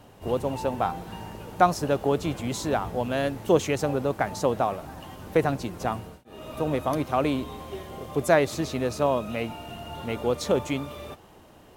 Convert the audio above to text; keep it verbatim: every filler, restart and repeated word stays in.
国中生吧，当时的国际局势啊，我们做学生的都感受到了，非常紧张。中美防御条例不再施行的时候，美美国撤军。